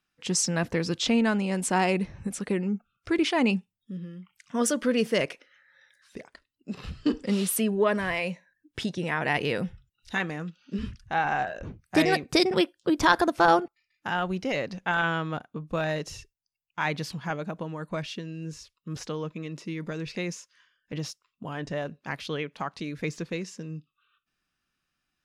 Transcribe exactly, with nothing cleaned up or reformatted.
just enough. There's a chain on the inside. It's looking pretty shiny. Mm-hmm. Also pretty thick. Thick. And you see one eye peeking out at you. Hi, ma'am. Uh, didn't I, we, didn't we, we talk on the phone? Uh, we did. Um, but I just have a couple more questions. I'm still looking into your brother's case. I just wanted to actually talk to you face to face and